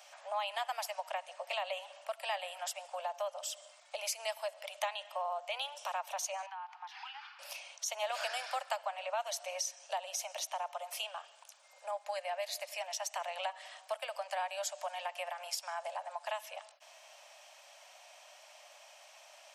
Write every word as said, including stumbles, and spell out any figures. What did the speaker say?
No hay nada más democrático que la ley, porque la ley nos vincula a todos. El insigne juez británico Denning, parafraseando a Thomas Muller, señaló que no importa cuán elevado estés, la ley siempre estará por encima. No puede haber excepciones a esta regla, porque lo contrario supone la quiebra misma de la democracia.